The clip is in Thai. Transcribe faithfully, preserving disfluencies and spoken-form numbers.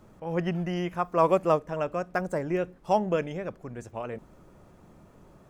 โอ้ยินดีครับเราก็เราทางเราก็ตั้งใจเลือกห้องเบอร์นี้ให้กับคุณโดยเฉพาะเลย